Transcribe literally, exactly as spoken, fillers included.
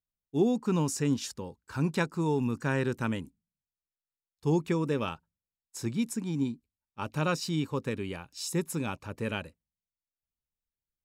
多くの選手と観客を迎えるために、東京では次々に新しいホテルや施設が建てられ、